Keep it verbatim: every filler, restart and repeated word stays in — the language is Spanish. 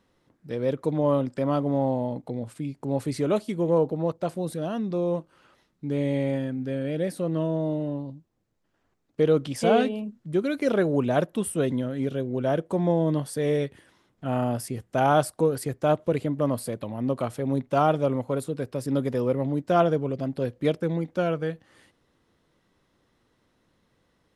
de ver cómo el tema como, como, fi- como fisiológico, cómo, cómo está funcionando, de, de ver eso, no. Pero quizá Sí, yo creo que regular tu sueño y regular como, no sé, ah, si estás, co- si estás, por ejemplo, no sé, tomando café muy tarde, a lo mejor eso te está haciendo que te duermas muy tarde, por lo tanto despiertes muy tarde.